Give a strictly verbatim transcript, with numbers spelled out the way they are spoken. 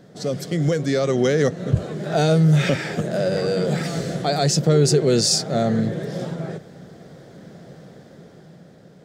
Something went the other way? Or? um, uh, I, I suppose it was... Um,